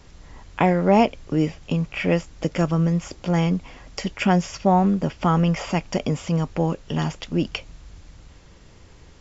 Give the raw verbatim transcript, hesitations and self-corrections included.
I read with interest the government's plan to transform the farming sector in Singapore last week